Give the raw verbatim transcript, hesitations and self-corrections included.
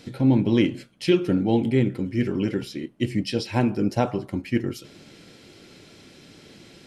It's a common belief. Children won't gain computer literacy if you just hand them tablet computers.